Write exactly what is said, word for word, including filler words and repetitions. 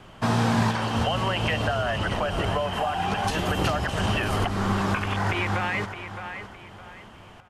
One Lincoln nine, requesting roadblock to the target pursuit. Be advised, be advised.